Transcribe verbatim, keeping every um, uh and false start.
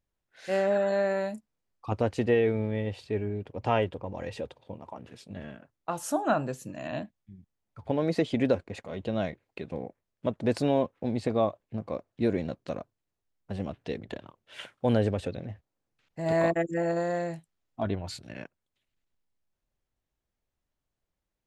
ええ。形で運営してるとか、タイとかマレーシアとかそんな感じですね。あ、そうなんですね。うん。この店昼だけしか開いてないけど、また別のお店がなんか夜になったら始まってみたいな。同じ場所でね。とへかえ。ありますね。